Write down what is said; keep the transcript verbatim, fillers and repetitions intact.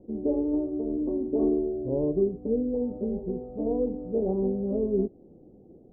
again. For this year she is close, but I know